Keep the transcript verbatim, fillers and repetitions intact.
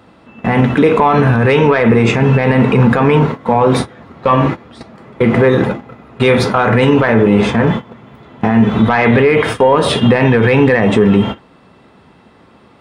and click on ring vibration. When an incoming calls comes, it will gives a ring vibration and vibrate first, then ring gradually.